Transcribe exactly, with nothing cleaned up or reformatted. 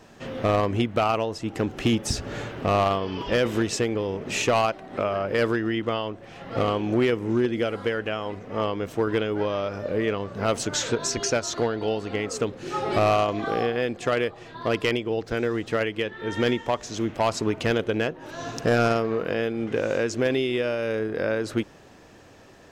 Um, he battles, he competes um, every single shot, uh, every rebound. Um, we have really got to bear down um, if we're going to, uh, you know, have su- success scoring goals against him. Um, and try to, like any goaltender, we try to get as many pucks as we possibly can at the net, um, and uh, as many uh, as we.